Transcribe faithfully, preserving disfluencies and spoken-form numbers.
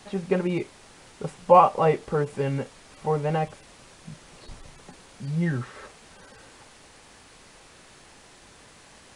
She's gonna be the spotlight person for the next year.